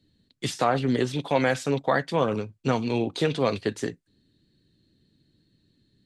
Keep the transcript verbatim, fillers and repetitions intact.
Estágio mesmo começa no quarto ano. Não, no quinto ano, quer dizer.